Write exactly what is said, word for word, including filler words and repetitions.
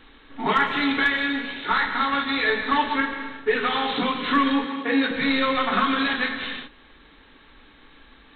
Marching band, psychology, and culture is also true in the field of homiletics.